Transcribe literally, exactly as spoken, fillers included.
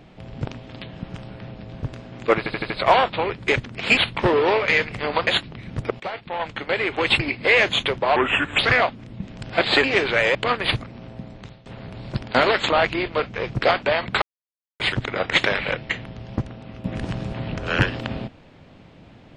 But it's, it's awful if he's cruel, inhuman. The platform committee which he heads to abolish himself. That's it, is a punishment. Now, it looks like even a goddamn Congress could understand that.